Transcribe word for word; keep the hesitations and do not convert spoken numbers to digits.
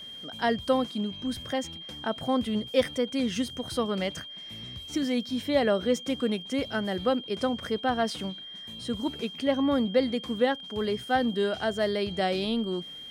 haletant qui nous pousse presque à prendre une R T T juste pour s'en remettre. Si vous avez kiffé, alors restez connectés, un album est en préparation. Ce groupe est clairement une belle découverte pour les fans de As I Lay Dying ou